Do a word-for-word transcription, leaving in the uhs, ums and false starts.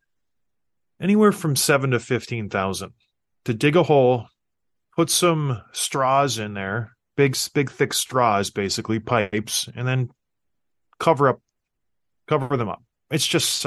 anywhere from seven to fifteen thousand to dig a hole, put some straws in there, big, big, thick straws, basically pipes, and then cover up, cover them up. It's just